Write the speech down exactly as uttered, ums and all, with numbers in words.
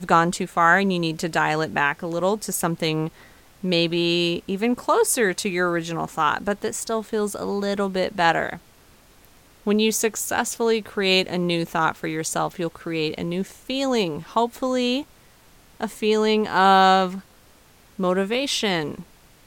gone too far and you need to dial it back a little to something maybe even closer to your original thought, but that still feels a little bit better. When you successfully create a new thought for yourself, you'll create a new feeling, hopefully a feeling of motivation,